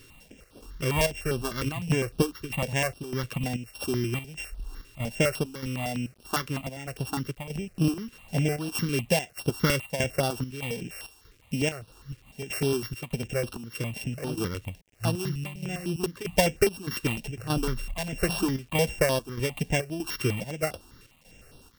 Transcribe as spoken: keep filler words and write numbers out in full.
There are also a number of books which I'd heartily recommend to readers. Uh, first one being um, Fragment of Anarchist Anthropology, mm-hmm. and more recently Beck, The First five thousand Years. Yeah. Which was the topic of today's conversation. Oh, yeah, okay. And you've been, uh, you've been picked by Business Week, the kind of unofficial godfather of Occupy Wall Street. How did that,